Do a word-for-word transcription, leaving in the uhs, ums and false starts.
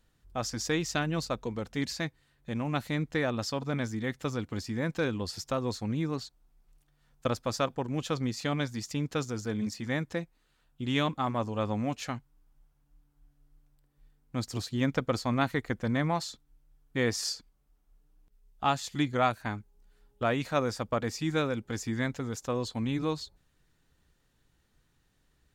hace seis años a convertirse en un agente a las órdenes directas del presidente de los Estados Unidos. Tras pasar por muchas misiones distintas desde el incidente, Leon ha madurado mucho. Nuestro siguiente personaje que tenemos es Ashley Graham, la hija desaparecida del presidente de Estados Unidos.